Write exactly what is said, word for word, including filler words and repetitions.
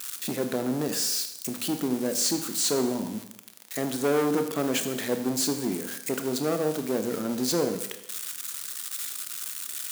She had done amiss in keeping that secret so long, and though the punishment had been severe, it was not altogether undeserved.